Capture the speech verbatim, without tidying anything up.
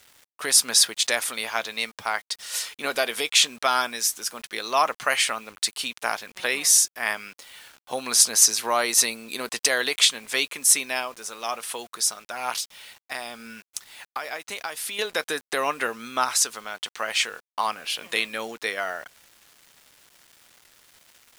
Christmas, which definitely had an impact. You know, that eviction ban is, there's going to be a lot of pressure on them to keep that in place. Um, homelessness is rising. You know, the dereliction and vacancy now, there's a lot of focus on that. Um, I, I think I feel that the, they're under a massive amount of pressure on it, and they know they are.